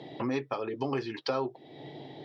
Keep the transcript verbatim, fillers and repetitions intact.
par les bons résultats au